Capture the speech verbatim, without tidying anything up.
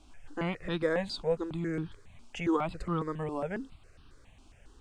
Alright, hey guys, welcome to G U I tutorial number eleven.